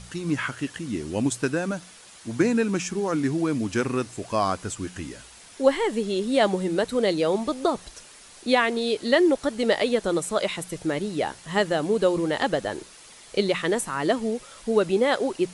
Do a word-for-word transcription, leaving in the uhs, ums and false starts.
قيمة حقيقية ومستدامة وبين المشروع اللي هو مجرد فقاعة تسويقية. وهذه هي مهمتنا اليوم بالضبط. يعني لن نقدم أي نصائح استثمارية، هذا مو دورنا أبداً. اللي حنسعى له هو بناء